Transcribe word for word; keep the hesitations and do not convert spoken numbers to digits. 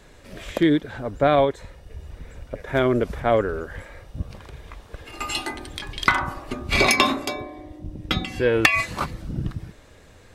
Shoot about a pound of powder. It says